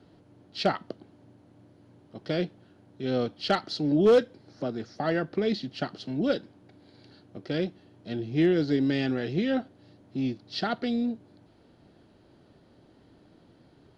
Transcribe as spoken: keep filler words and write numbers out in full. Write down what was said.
chop. Okay, you chop some wood for the fireplace. You chop some wood. Okay, and here is a man right here. He's chopping